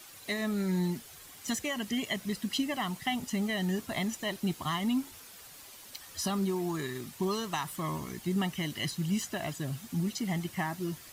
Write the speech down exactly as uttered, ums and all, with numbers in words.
Øhm, så sker der det, at hvis du kigger dig omkring, tænker jeg nede på anstalten i Brejning, som jo øh, både var for det, man kaldte asylister, altså multihandicappede,